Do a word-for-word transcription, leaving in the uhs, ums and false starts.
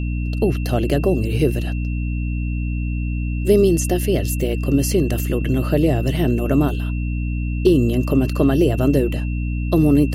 otaliga gånger i huvudet. Vid minsta felsteg kommer syndafloden att skölja över henne och dem alla. Ingen kommer att komma levande ur det, om hon inte